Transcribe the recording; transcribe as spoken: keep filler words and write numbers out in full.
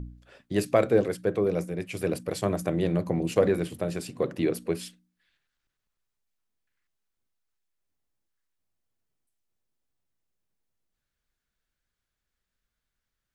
Y es parte del respeto de los derechos de las personas también, ¿no? Como usuarias de sustancias psicoactivas, pues.